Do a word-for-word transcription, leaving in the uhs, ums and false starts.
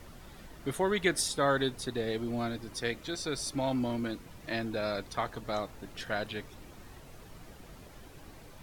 Before we get started today, we wanted to take just a small moment and uh, talk about the tragic